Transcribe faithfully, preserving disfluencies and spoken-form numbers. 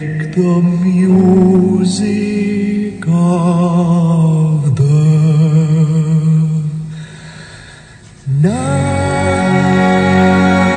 The music of the night.